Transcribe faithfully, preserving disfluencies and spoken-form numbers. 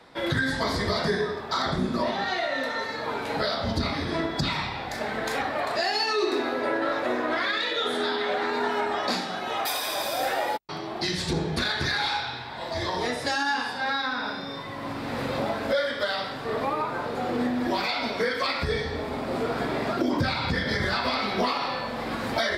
Christmas ìbàdí àdúnà bẹ́ẹ̀ àbúta nìyí ta. It's to better your home. Yes, sir. Very bad. Wàhálà nù bẹ́ẹ̀ bá dé. Uda tẹ̀lé rẹ̀ abá nù wá. Ẹ̀